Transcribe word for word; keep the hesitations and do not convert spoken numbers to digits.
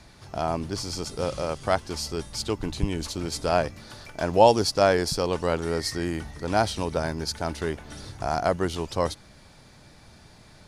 Um, this is a, a practice that still continues to this day. And while this day is celebrated as the, the national day in this country, uh, Aboriginal Torres